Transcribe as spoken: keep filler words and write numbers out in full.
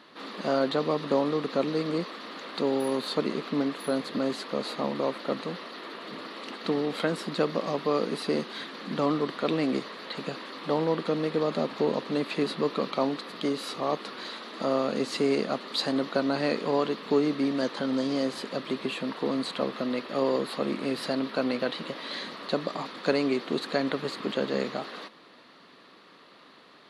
जब आप डाउनलोड कर लेंगे तो सॉरी एक मिनट फ्रेंड्स, मैं इसका साउंड ऑफ कर दूं। तो फ्रेंड्स जब आप इसे डाउनलोड कर लेंगे, ठीक है, डाउनलोड करने के बाद आपको अपने फेसबुक अकाउंट के साथ इसे आप साइनअप करना है और कोई भी मेथड नहीं है इस एप्लीकेशन को इंस्टॉल करने का, सॉरी साइनअप करने का, ठीक है। जब आप करेंगे तो इसका इंटरफेस कुछ आ जाएगा।